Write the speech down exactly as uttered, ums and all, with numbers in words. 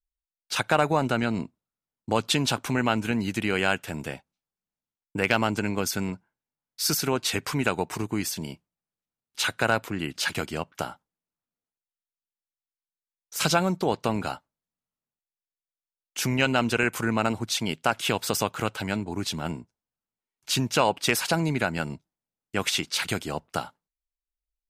작가라고 한다면 멋진 작품을 만드는 이들이어야 할 텐데 내가 만드는 것은 스스로 제품이라고 부르고 있으니 작가라 불릴 자격이 없다. 사장은 또 어떤가? 중년 남자를 부를 만한 호칭이 딱히 없어서 그렇다면 모르지만 진짜 업체 사장님이라면 역시 자격이 없다.